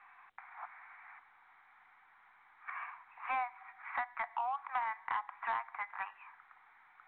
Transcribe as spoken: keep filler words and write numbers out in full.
"Yes," said the old man abstractedly.